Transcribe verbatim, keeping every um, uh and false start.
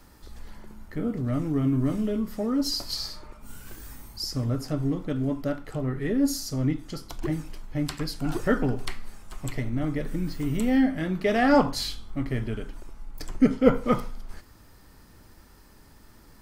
Good, run, run, run, little forests. So let's have a look at what that color is. So I need just to paint, paint this one purple. Okay, now get into here and get out. Okay, I did it.